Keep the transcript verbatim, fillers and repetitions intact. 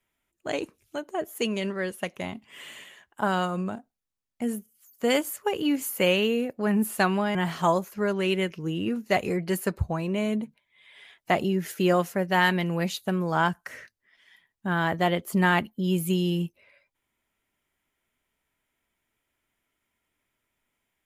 Like, let that sink in for a second. Um, is this what you say when someone on a health-related leave, that you're disappointed, that you feel for them and wish them luck, uh, that it's not easy?